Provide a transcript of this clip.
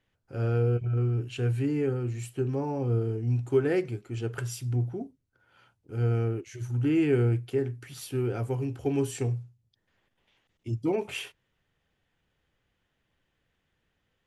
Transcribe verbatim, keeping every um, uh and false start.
Euh, j'avais euh, justement euh, une collègue que j'apprécie beaucoup. Euh, je voulais euh, qu'elle puisse euh, avoir une promotion. Et donc,